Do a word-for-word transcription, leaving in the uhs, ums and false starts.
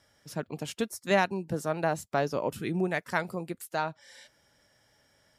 muss halt unterstützt werden. Besonders bei so Autoimmunerkrankungen gibt es da